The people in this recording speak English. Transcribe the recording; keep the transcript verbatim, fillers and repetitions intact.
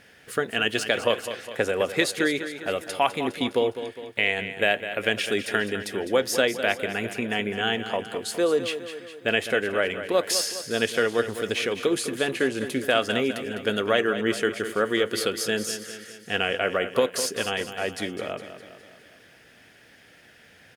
And I just got hooked because I love history, I love talking to people, and that eventually turned into a website back in nineteen ninety-nine called Ghost Village. Then I started writing books. Then I started working for the show Ghost Adventures in two thousand eight, and I've been the writer and researcher for every episode since. And I, I write books, and I, I do... Uh,